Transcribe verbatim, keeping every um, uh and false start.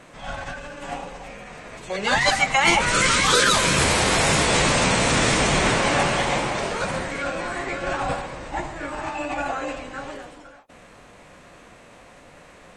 Coño, que se cae.